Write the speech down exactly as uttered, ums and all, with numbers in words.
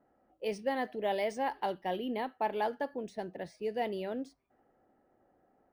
És de naturalesa alcalina per l'alta concentració d'anions hidroxilat.